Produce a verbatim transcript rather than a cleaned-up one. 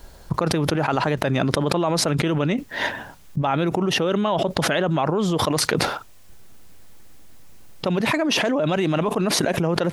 فكرتك بتقولي على حاجه تانية. انا طب بطلع مثلا كيلو بانيه بعمله كله شاورما واحطه في علب مع الرز وخلاص كده. طب ما دي حاجه مش حلوه يا مريم، انا باكل نفس الاكل اهو ثلاث